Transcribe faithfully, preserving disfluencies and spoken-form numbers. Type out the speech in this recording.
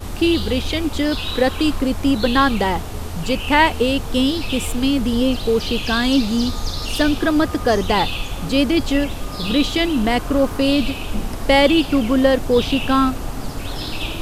कि वृषण च प्रतिकृति बनांदा ऐ, जित्थै एह् केईं किस्में दियें कोशिकाएं गी संक्रमत करदा ऐ, जेह्दे च वृषण मैक्रोफेज, पेरिटुबुलर कोशिकां